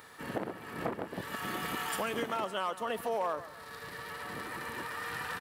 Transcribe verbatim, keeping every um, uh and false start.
twenty-three miles an hour, twenty-four.